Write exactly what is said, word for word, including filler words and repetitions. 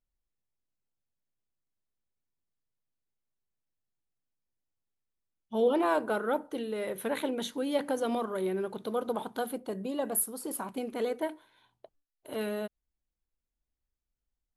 هو انا جربت الفراخ المشويه كذا مره، يعني انا كنت برضو بحطها في التتبيله، بس بصي ساعتين ثلاثه